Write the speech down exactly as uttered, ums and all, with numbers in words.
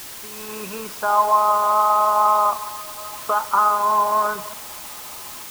فيه سواء فأنت